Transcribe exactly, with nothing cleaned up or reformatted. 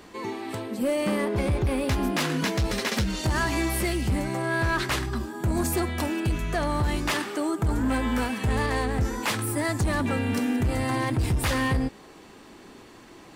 Yeah, dahil sa'yo ang puso kong ito ay natutong magmahal. Sadya bang ganyan? Sana